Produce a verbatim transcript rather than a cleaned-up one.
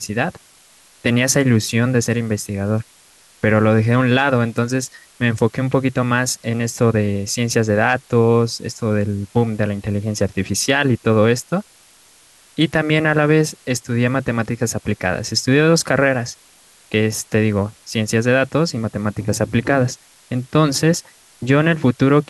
universidad, tenía esa ilusión de ser investigador, pero lo dejé a un lado, entonces me enfoqué un poquito más en esto de ciencias de datos, esto del boom de la inteligencia artificial y todo esto. Y también a la vez estudié matemáticas aplicadas. Estudié dos carreras, que es, te digo, ciencias de datos y matemáticas aplicadas. Entonces, yo en el futuro